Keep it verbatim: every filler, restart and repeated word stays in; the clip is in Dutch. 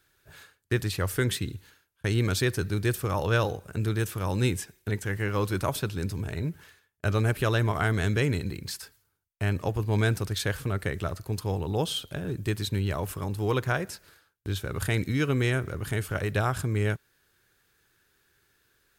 Dit is jouw functie. Ga hier maar zitten. Doe dit vooral wel en doe dit vooral niet. En ik trek er een rood-wit afzetlint omheen. En dan heb je alleen maar armen en benen in dienst. En op het moment dat ik zeg van oké, okay, ik laat de controle los. Hè, dit is nu jouw verantwoordelijkheid. Dus we hebben geen uren meer. We hebben geen vrije dagen meer.